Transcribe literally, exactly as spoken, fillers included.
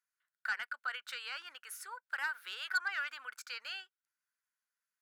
கணக்கு பரீட்சைய இன்னைக்கு சூப்பரா வேகமா எழுதி முடிச்சிட்டேனே.